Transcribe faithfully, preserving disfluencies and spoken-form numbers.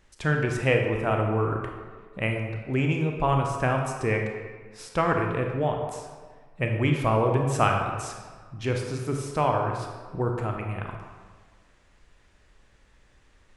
turned his head without a word, and, leaning upon a stout stick, started at once, and we followed in silence, just as the stars were coming out.